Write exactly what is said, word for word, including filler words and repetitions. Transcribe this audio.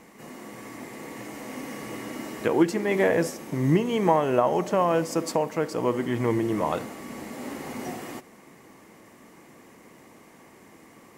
Der Ultimaker ist minimal lauter als der Zortrax, aber wirklich nur minimal.